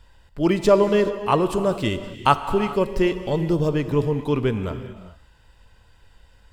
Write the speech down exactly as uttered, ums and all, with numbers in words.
পরিচালনের আলোচনাকে আক্ষরিক অর্থে অন্ধভাবে গ্রহণ করবেন না।